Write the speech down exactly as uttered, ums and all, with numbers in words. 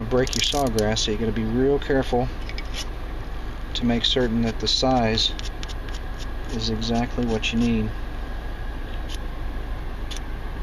break your sawgrass, so you got to be real careful to make certain that the size is exactly what you need.